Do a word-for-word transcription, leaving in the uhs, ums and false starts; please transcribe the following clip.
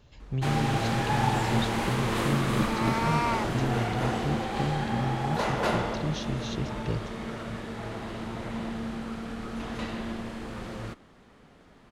Меня три шесть шесть пять.